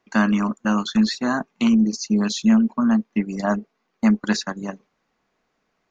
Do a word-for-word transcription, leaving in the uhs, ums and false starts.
simultáneo la docencia e investigación con la actividad empresarial.